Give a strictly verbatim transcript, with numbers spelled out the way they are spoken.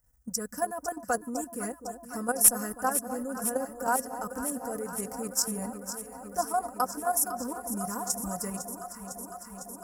जखन अपन पत्नी के हमर सहायता बिनु घरक काज अपने करैत देखैत छियनि तऽ हम अपना सँ बहुत निराश भऽ जाइत।